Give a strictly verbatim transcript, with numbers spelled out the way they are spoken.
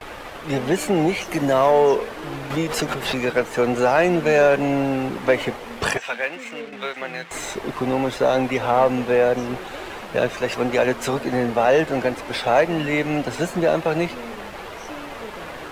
Wir wissen nicht genau, wie zukünftige Generationen sein werden, welche Präferenzen, will man jetzt ökonomisch sagen, die haben werden. Ja, vielleicht wollen die alle zurück in den Wald und ganz bescheiden leben. Das wissen wir einfach nicht.